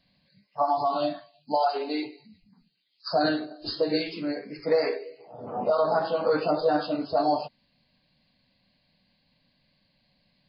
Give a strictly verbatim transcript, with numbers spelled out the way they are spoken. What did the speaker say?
Ramazanı layıqli sənin istədiyi kimi bitirək. Ya da həmçinin ölkəmizə həmçinin müsəlman olsun.